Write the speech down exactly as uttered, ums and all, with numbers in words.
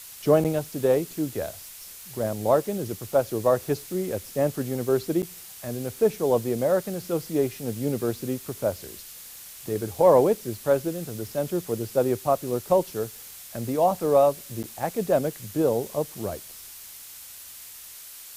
Joining us today, two guests. Graham Larkin is a professor of art history at Stanford University and an official of the American Association of University Professors. David Horowitz is president of the Center for the Study of Popular Culture and the author of The Academic Bill of Rights.